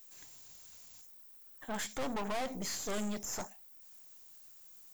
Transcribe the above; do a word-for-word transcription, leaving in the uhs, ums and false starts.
а что бывает бессонница?